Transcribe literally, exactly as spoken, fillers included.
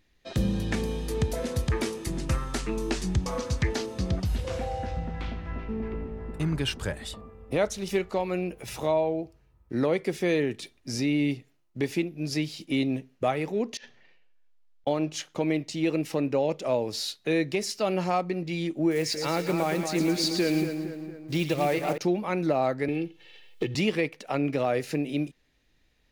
Im Gespräch. Herzlich willkommen, Frau Leukefeld. Sie befinden sich in Beirut und kommentieren von dort aus. Äh, gestern haben die U S A gemeint, sie müssten die drei Atomanlagen direkt angreifen im